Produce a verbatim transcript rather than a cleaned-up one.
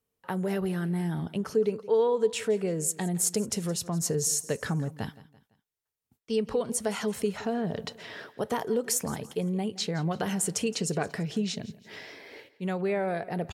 and where we are now, including all the triggers and instinctive responses that come with that. The importance of a healthy herd, what that looks like in nature and what that has to teach us about cohesion. You know, we're at a